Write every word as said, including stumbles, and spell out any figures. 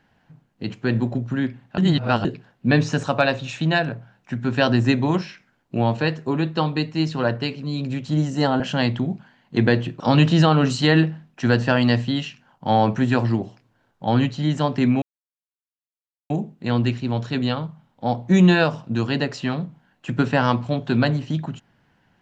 Et tu peux être beaucoup plus rapide. Même si ça ne sera pas la fiche finale, tu peux faire des ébauches où en fait, au lieu de t'embêter sur la technique, d'utiliser un machin et tout, et ben tu- en utilisant un logiciel, tu vas te faire une affiche en plusieurs jours. En utilisant tes mots et en décrivant très bien, en une heure de rédaction, tu peux faire un prompt magnifique où tu